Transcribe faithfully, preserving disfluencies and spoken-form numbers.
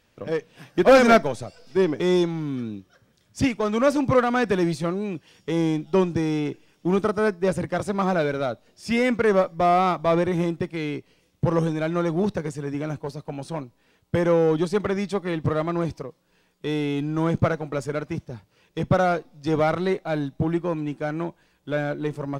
Eh, yo te voy a decir una cosa. Dime. Eh, sí, cuando uno hace un programa de televisión eh, donde uno trata de acercarse más a la verdad, siempre va, va, va a haber gente que por lo general no le gusta que se le digan las cosas como son. Pero yo siempre he dicho que el programa nuestro eh, no es para complacer artistas, es para llevarle al público dominicano la, la información